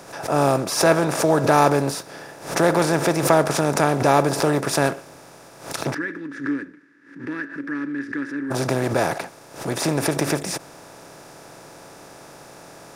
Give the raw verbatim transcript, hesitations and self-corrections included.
um, seven for Dobbins. Drake was in fifty-five percent of the time, Dobbins thirty percent. Drake looks good, but the problem is Gus Edwards is going to be back. We've seen the fifty-fifty